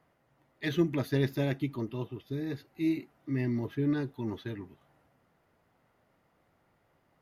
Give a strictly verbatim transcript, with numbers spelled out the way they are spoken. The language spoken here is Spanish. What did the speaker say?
Es un placer estar aquí con todos ustedes y me emociona conocerlos.